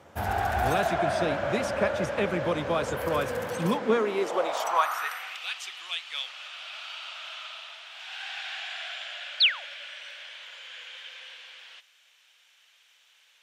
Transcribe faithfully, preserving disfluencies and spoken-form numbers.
Well, as you can see, this catches everybody by surprise. Look where he is when he strikes it. That's a great goal.